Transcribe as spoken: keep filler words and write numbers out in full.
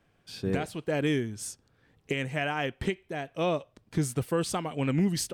Shit. That's what that is. And had I picked that up, because the first time I, when the movie started,